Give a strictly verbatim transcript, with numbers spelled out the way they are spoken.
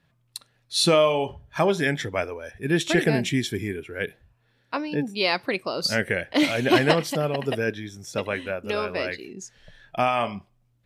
So, how was the intro, by the way? It is pretty chicken good. And cheese fajitas, right? I mean, it's, yeah, pretty close. Okay. I, I know it's not all the veggies and stuff like that that no I veggies. Like. Um,